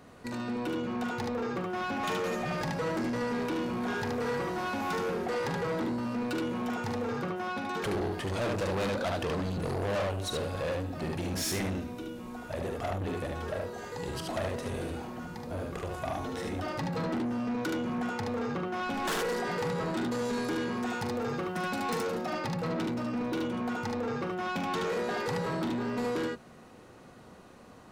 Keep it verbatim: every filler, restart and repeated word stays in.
To have the work adorning the walls uh, and being seen by the public, and uh, it's quite a, a profound thing.